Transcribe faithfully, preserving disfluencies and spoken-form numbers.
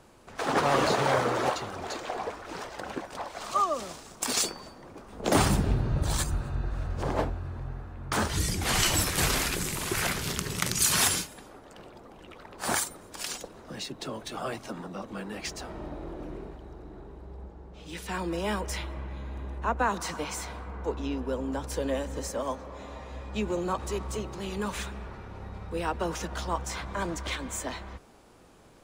I should talk to Hytham about my next... You found me out. I bow to this, but you will not unearth us all. You will not dig deeply enough. We are both a clot and cancer.